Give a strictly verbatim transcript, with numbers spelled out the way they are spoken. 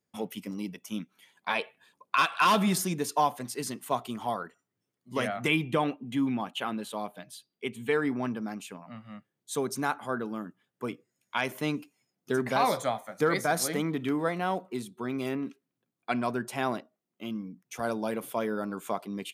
hope he can lead the team. I, I obviously this offense isn't fucking hard. Like yeah. they don't do much on this offense. It's very one-dimensional. Mm-hmm. So it's not hard to learn. But I think their best offense, their basically. best thing to do right now is bring in another talent and try to light a fire under fucking Mitch